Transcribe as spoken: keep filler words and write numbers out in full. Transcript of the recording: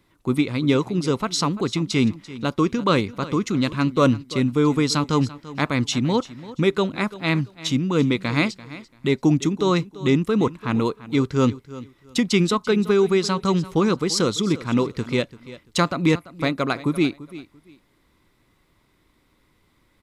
Quý vị hãy nhớ khung giờ phát sóng của chương trình là tối thứ Bảy và tối Chủ nhật hàng tuần trên vê o vê Giao thông ép em chín mươi mốt, Mekong ép em chín mươi mê ga héc để cùng chúng tôi đến với một Hà Nội yêu thương. Chương trình do kênh vê o vê Giao thông phối hợp với Sở Du lịch Hà Nội thực hiện. Chào tạm biệt và hẹn gặp lại quý vị.